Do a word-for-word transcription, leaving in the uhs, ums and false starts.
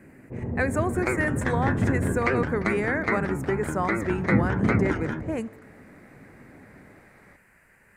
Now, he's also since launched his solo career, one of his biggest songs being the one he did with Pink,